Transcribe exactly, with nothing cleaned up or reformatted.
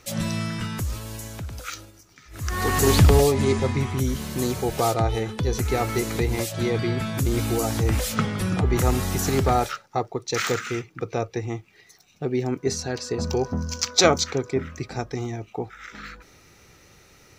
तो दोस्तों ये अभी भी नहीं हो पा रहा है, जैसे कि आप देख रहे हैं कि अभी नहीं हुआ है। अभी हम तीसरी बार आपको चेक करके बताते हैं। अभी हम इस साइड से इसको चार्ज करके दिखाते हैं आपको।